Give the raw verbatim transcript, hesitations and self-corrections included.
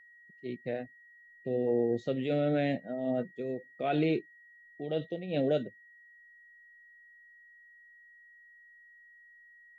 ठीक है। तो सब्जियों में मैं अ, जो काली उड़द तो नहीं है, उड़द?